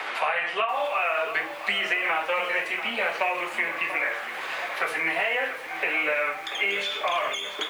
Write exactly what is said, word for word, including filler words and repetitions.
فهيطلعوا بي زي ما هتعرف ال تي بي هيطلعوا دول فيهم بي في الاخر. ففي النهايه ال اتش ار